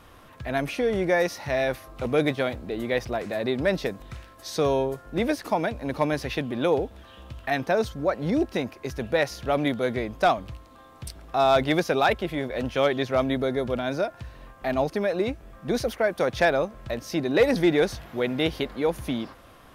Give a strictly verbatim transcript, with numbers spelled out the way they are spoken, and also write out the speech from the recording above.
And I'm sure you guys have a burger joint that you guys like that I didn't mention. So leave us a comment in the comment section below and tell us what you think is the best Ramly burger in town. Uh, give us a like if you've enjoyed this Ramly Burger Bonanza, and ultimately do subscribe to our channel and see the latest videos when they hit your feed.